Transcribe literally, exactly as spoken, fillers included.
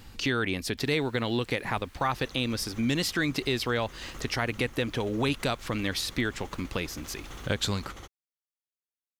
security. And so today we're going to look at how the prophet Amos is ministering to Israel to try to get them to wake up from their spiritual complacency. Excellent.